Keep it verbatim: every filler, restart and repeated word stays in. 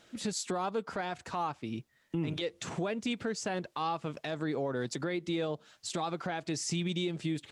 to Strava Craft Coffee mm. and get twenty percent off of every order. It's a great deal. Strava Craft is C B D infused